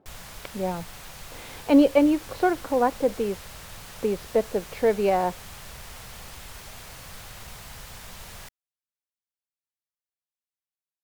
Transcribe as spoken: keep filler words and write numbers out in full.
Yeah. And you and you've sort of collected these these bits of trivia